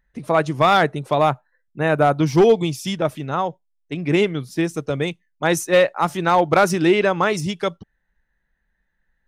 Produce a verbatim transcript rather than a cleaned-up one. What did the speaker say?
tem que falar de V A R, tem que falar, né, da, do jogo em si, da final. Tem Grêmio, sexta também. Mas é a final brasileira mais rica